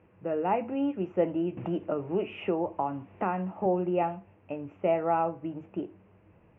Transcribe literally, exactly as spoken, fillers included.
The library recently did a roadshow on Tan Howe Liang and Sarah Winstedt.